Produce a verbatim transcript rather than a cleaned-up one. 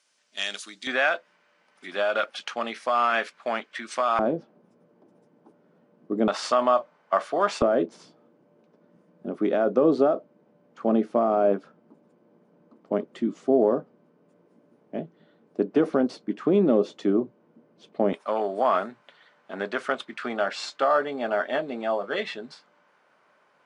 And if we do that, we add up to twenty-five point two five. We're going to sum up our four sites. And if we add those up, twenty-five point two four. Okay? The difference between those two is zero point zero one. And the difference between our starting and our ending elevations